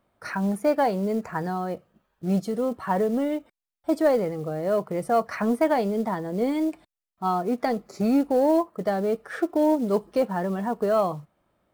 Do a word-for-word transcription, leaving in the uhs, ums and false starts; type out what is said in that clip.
강세가 있는 단어 위주로 발음을 해 줘야 되는 거예요. 그래서 강세가 있는 단어는 어 일단 길고 그다음에 크고 높게 발음을 하고요.